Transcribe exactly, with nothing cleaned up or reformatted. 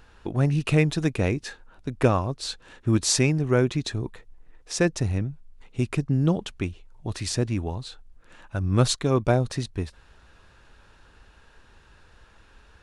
But when he came to the gate, the guards, who had seen the road he took, said to him he could not be what he said he was, and must go about his business.